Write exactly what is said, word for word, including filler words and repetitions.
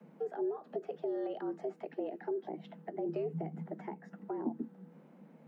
are not particularly artistically accomplished, but they do fit the text well.